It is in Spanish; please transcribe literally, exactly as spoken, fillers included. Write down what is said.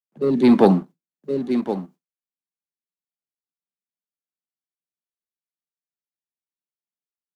Del ping-pong. Del ping-pong.